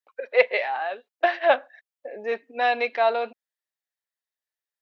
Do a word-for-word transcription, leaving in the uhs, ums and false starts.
अरे यार! जितना निकालो